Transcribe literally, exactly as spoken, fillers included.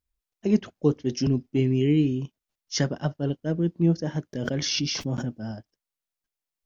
اگه تو قطب جنوب بمیری، شب اول قبرت میفته حداقل شیش ماه بعد.